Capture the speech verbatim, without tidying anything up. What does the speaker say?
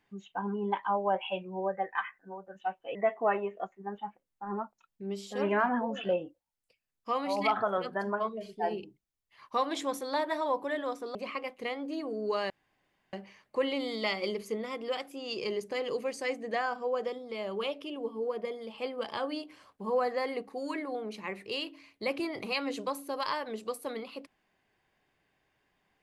مش فاهمين، لأ هو الحلو، هو ده الأحسن، هو ده مش عارفة إيه، ده كويس، أصل ده مش عارفة إيه، فاهمة؟ مش طب يا شرط. جماعة ما هو مش هو لايق. هو مش هو بقى لاقي خلاص ده بالظبط، هو المايند سيت مش لاقي. بتاعتهم. هو مش واصل لها، ده هو كل اللي واصل لها دي حاجة ترندي، وكل ال- اللي في سنها دلوقتي الستايل الاوفر سايزد ده هو ده اللي واكل، وهو ده اللي حلو قوي، وهو ده اللي كول ومش عارف ايه. لكن هي مش باصة بقى، مش باصة من ناحية